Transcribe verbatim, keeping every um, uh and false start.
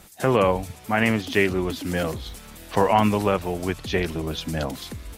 Hello, my name is J. Lewis Mills for On the Level with J. Lewis Mills.